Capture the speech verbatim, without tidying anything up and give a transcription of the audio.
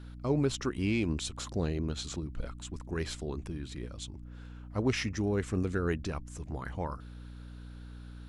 "Oh, Mister Eames," exclaimed Missus Lupex with graceful enthusiasm, "I wish you joy from the very depth of my heart."